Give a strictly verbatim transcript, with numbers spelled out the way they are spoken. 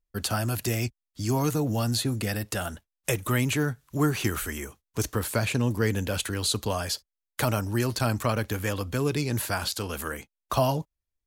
or time of day, you're the ones who get it done. At Grainger, we're here for you with professional-grade industrial supplies. Count on real-time product availability and fast delivery. Call,